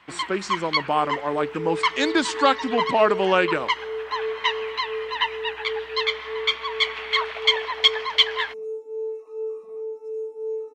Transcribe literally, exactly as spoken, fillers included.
spaces on the bottom are like the most indestructible part of a Lego.